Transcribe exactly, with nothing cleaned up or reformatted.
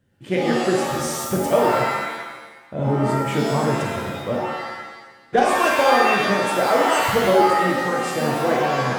You can't hear Chris Spatola, uh, who's I'm sure commenting, but that's my thought on any current staff. I would not promote any current staff right now.